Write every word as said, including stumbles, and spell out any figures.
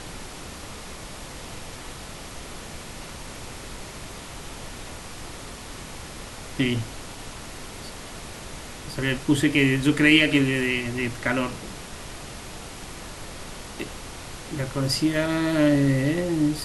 Sí. O sea, que puse que yo creía que de, de- de calor. La conocía. eh,